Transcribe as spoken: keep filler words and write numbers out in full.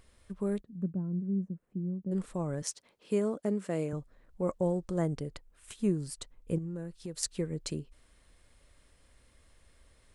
Toward the boundaries of field and forest, hill and vale were all blended, fused in murky obscurity.